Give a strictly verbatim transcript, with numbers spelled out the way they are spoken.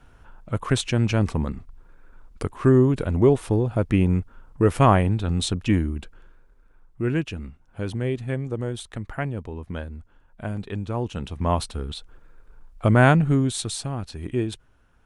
a Christian gentleman. The crude and willful have been refined and subdued. Religion has made him the most companionable of men and indulgent of masters, a man whose society is